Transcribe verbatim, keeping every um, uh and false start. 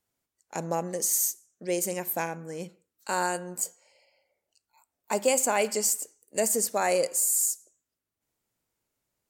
a mum that's raising a family. And I guess I just, this is why it's